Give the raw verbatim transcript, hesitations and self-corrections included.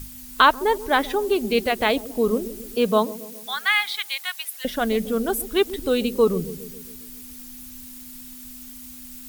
আপনার প্রাসঙ্গিক data type করুন এবং অনায়াসে ডেটা বিশ্লেষণের জন্য স্ক্রিপ্ট তৈরি করুন।